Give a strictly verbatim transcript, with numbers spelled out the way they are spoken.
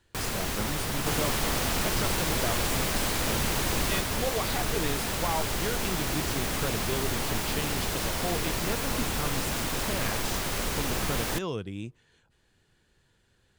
And what will happen is, while your individual credibility can change as a whole, it never becomes detached from the credibility